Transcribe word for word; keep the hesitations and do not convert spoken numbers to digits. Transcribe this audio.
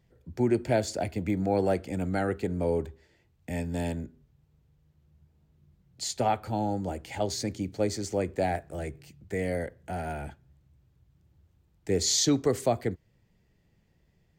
Budapest, I can be more like in American mode. And then Stockholm, like Helsinki, places like that, like they're, uh, they're super fucking...